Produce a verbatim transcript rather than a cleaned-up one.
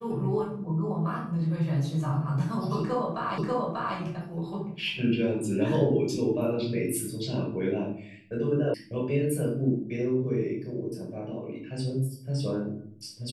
如如果我跟我妈可能就会选吃早汤，但我跟我爸跟我爸应该不会。是这样子。然后我记得我爸当时每次从上海回来，他都会带，然后边散步边会跟我讲大道理。他喜欢他喜欢